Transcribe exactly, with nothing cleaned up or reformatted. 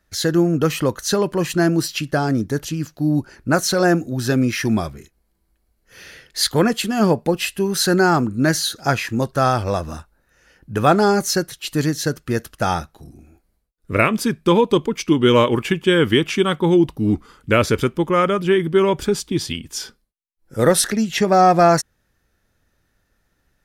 sedm došlo k celoplošnému sčítání tetřívků na celém území Šumavy. Z konečného počtu se nám dnes až motá hlava. dvanáct set čtyřicet pět ptáků. V rámci tohoto počtu byla určitě většina kohoutků. Dá se předpokládat, že jich bylo přes tisíc. Rozklíčovává